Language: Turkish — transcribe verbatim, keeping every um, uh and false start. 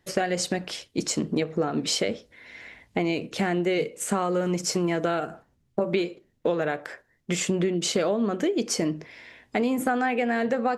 sosyalleşmek için yapılan bir şey. Hani kendi sağlığın için ya da hobi olarak düşündüğün bir şey olmadığı için hani insanlar genelde